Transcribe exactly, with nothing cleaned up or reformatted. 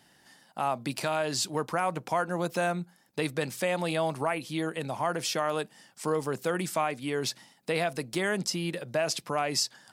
uh, because we're proud to partner with them. They've been family-owned right here in the heart of Charlotte for over thirty-five years. They have the guaranteed best price